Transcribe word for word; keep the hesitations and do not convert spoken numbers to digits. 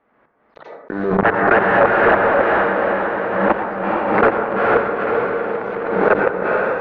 Le